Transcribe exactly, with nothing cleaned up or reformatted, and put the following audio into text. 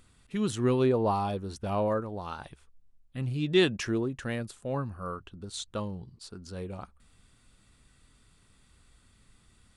He was really alive as thou art alive, and he did truly transform her to the stone, said Zadok.